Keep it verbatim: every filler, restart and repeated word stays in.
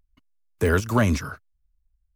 There's Grainger,